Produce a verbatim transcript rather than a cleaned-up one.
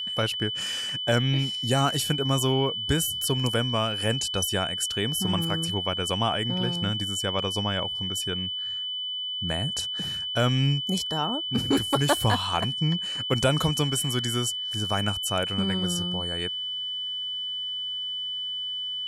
Beispiel. Ähm, ja, ich finde immer so, bis zum November rennt das Jahr extremst. So, man mhm. fragt sich, wo war der Sommer eigentlich? Mhm. Ne? Dieses Jahr war der Sommer ja auch so ein bisschen mad. Ähm, nicht da? Nicht vorhanden. Und dann kommt so ein bisschen so dieses, diese Weihnachtszeit und dann mhm. denkt man sich so, boah, ja, jetzt